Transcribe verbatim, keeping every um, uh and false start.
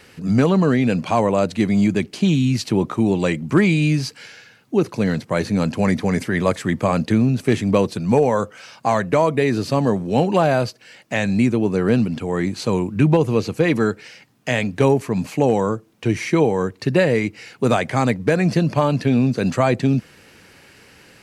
Miller Marine and Power Lodge giving you the keys to a cool lake breeze with clearance pricing on twenty twenty-three luxury pontoons, fishing boats, and more. Our dog days of summer won't last, and neither will their inventory. So do both of us a favor and go from floor to shore today with iconic Bennington pontoons and Tri-Toon.